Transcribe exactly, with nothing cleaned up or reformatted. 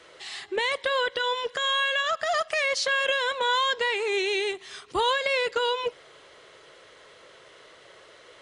मैं तो तुम कालों का के शर्मा गई, भोली गुम